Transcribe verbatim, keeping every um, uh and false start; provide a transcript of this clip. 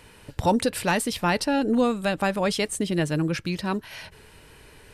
Promptet fleißig weiter, nur weil wir euch jetzt nicht in der Sendung gespielt haben.